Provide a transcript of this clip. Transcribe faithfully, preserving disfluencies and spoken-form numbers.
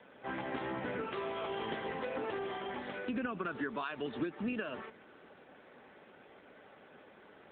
You can open up your Bibles with me to